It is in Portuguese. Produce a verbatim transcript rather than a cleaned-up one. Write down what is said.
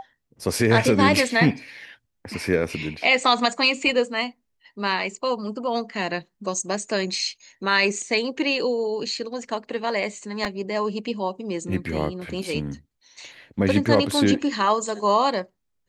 Só sei Ah, essa tem dele. várias, né? Só sei essa dele. É, são as mais conhecidas, né? Mas, pô, muito bom, cara. Gosto bastante. Mas sempre o estilo musical que prevalece na minha vida é o hip hop mesmo, não Hip tem, hop, não tem jeito. sim. Mas Tô hip tentando hop, ir pra um você. deep house agora.